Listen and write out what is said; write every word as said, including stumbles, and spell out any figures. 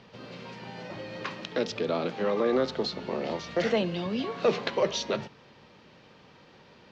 Let's get out of here, Elaine. Let's go somewhere else. Do they know you? Of course not.